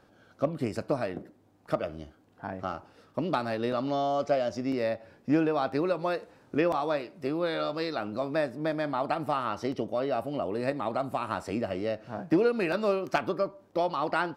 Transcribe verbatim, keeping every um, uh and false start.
咁其實都係吸引嘅。係啊，咁但係你諗咯，即係有時啲嘢，要你話屌你可以，你話喂屌你老味能夠咩咩咩牡丹花下死做鬼啊風流，你喺牡丹花下死就係啫。屌你未諗到摘到得多牡丹，